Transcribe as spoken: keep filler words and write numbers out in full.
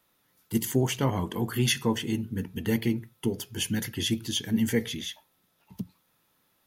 Dit voorstel houdt ook risico's in met betrekking tot besmettelijke ziektes en infecties.